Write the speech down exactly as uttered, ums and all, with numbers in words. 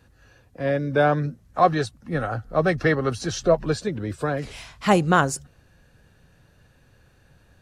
And um, I've just, you know, I think people have just stopped listening, to be frank. Hey, Muzz.